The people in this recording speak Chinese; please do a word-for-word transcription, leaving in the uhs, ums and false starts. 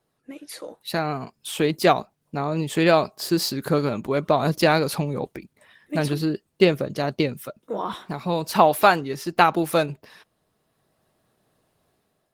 没错，像水饺，然后你水饺吃十颗可能不会饱，要加个葱油饼，那就是淀粉加淀粉。哇，然后炒饭也是大部分